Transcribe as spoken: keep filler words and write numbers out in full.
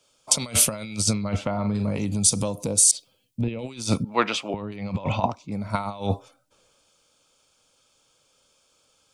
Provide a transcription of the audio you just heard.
to my friends and my family, my agents about this, they always were just worrying about hockey and how